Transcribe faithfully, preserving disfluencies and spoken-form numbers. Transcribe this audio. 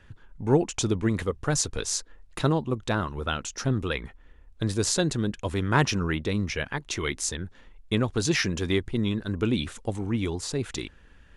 brought to the brink of a precipice, cannot look down without trembling, and the sentiment of imaginary danger actuates him in opposition to the opinion and belief of real safety.